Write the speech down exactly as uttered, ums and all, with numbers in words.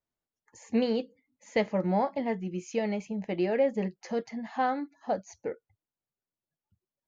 Smith se formó en las divisiones inferiores del Tottenham Hotspur.